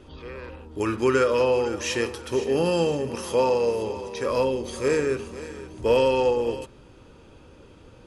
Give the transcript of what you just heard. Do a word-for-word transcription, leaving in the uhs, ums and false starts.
بلبل عاشق تو عمر خواه که آخر باغ